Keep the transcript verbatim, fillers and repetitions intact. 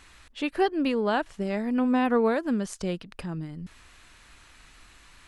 She couldn't be left there, no matter where the mistake had come in.